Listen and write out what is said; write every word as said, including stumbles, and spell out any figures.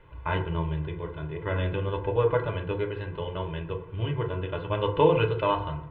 Hay un aumento importante. Probablemente uno de los pocos departamentos que presentó un aumento muy importante de casos cuando todo el resto está bajando.